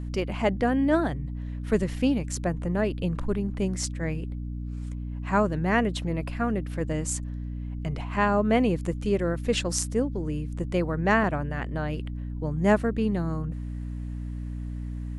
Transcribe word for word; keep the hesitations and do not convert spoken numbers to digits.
it had done none, for the Phoenix spent the night in putting things straight. How the management accounted for this, and how many of the theater officials still believed that they were mad on that night, will never be known.